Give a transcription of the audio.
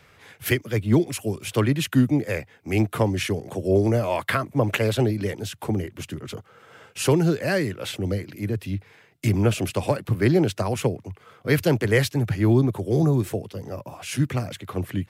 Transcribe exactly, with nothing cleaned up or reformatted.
Fem regionsråd står lidt i skyggen af minkkommission, corona og kampen om pladserne i landets kommunalbestyrelser. Sundhed er ellers normalt et af de emner, som står højt på vælgernes dagsorden, og efter en belastende periode med coronaudfordringer og sygeplejerskekonflikt,